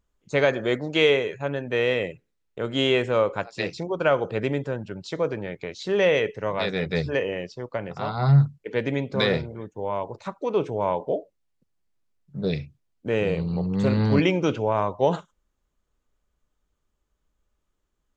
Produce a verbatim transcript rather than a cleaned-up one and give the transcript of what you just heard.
제가 이제 외국에 사는데 여기에서 같이 네. 친구들하고 배드민턴 좀 치거든요. 이렇게 실내에 들어가서 네네네. 실내 예, 체육관에서 아, 네. 배드민턴도 좋아하고 탁구도 좋아하고 네. 네, 뭐 저는 음, 볼링도 좋아하고